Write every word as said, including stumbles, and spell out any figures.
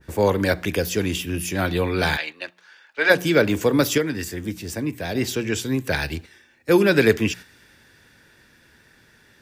piattaforme e applicazioni istituzionali online relative all'informazione dei servizi sanitari e sociosanitari è una delle principali